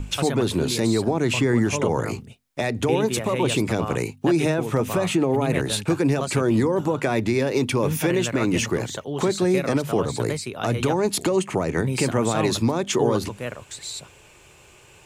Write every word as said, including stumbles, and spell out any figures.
business and you want to share your story. At Dorrance Publishing Company, we have professional writers who can help turn your book idea into a finished manuscript quickly and affordably. A Dorrance ghostwriter can provide as much or as